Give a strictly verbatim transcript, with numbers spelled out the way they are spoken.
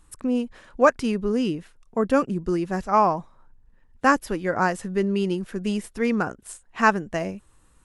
Ask me, what do you believe, or don't you believe at all? That's what your eyes have been meaning for these three months, haven't they?